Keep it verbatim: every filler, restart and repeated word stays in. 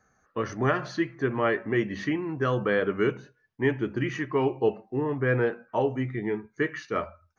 As moarnssykte mei medisinen delbêde wurdt, nimt it risiko op oanberne ôfwikingen fiks ta.